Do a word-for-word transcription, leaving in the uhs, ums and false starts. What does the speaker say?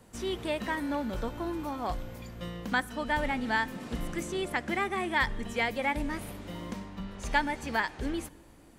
地位景観の能登金剛。増穂ヶ浦には美しい桜貝が打ち上げられます。鹿町は海